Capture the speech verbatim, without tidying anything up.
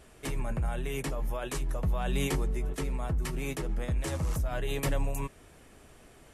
मनाली कव्वाली कव्वाली वो दिखती माधुरी जब पहने वो सारी मेरे मुंह